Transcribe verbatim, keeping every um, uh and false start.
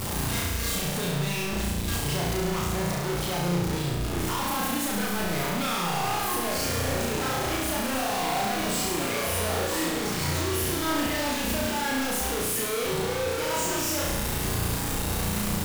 E também já teve uma certa bloqueada no vinho. A Patrícia Bravanel. Não! Patrícia Bravanel. Isso não me deve falar nas pessoas.